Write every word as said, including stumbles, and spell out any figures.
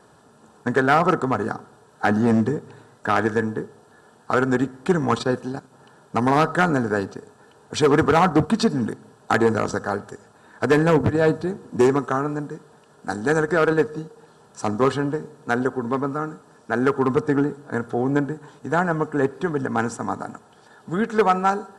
നിങ്ങൾക്ക് എല്ലാവർക്കും അറിയാം, അലിയുണ്ട്, ഖാലിദുണ്ട്, അവരൊന്നും ഒരിക്കലും മോശമായിട്ടില്ല, നമ്മളാക്കാൻ നല്ലതായിട്ട്. പക്ഷെ ഒരു ഒരാൾ ദുഃഖിച്ചിട്ടുണ്ട് അടിയന്തരാവസ്ഥക്കാലത്ത്. അതെല്ലാം ഉപരിയായിട്ട് ദൈവം കാണുന്നുണ്ട്. നല്ല നിലക്ക് അവരെല്ലാം സന്തോഷമുണ്ട്, നല്ല കുടുംബ ബന്ധമാണ്, നല്ല കുടുംബത്തിൽ അങ്ങനെ പോകുന്നുണ്ട്. ഇതാണ് നമുക്ക് ഏറ്റവും വലിയ മനസ്സമാധാനം. വീട്ടിൽ വന്നാൽ